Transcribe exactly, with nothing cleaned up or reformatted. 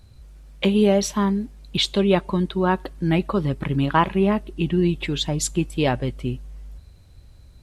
Egia esan, historia kontuak nahiko deprimigarriak iruditu zaizkitia beti.